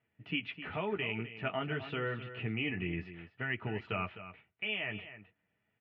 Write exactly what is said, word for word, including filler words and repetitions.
teach coding to underserved communities. Very cool stuff. And